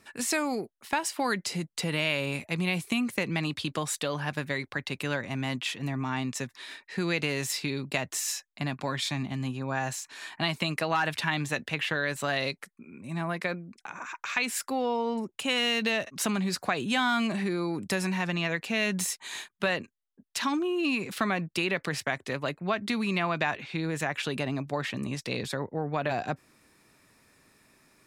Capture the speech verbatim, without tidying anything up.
So fast forward to today, I mean, I think that many people still have a very particular image in their minds of who it is who gets an abortion in the U S. And I think a lot of times that picture is like, you know, like a high school kid, someone who's quite young, who doesn't have any other kids. But tell me from a data perspective, like what do we know about who is actually getting abortion these days, or, or what a, a